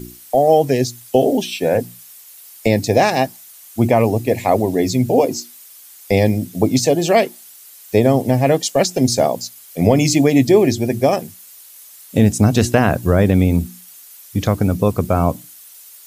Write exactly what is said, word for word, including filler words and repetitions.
all this bullshit. And to that, we got to look at how we're raising boys. And what you said is right. They don't know how to express themselves. And one easy way to do it is with a gun. And it's not just that, right? I mean, you talk in the book about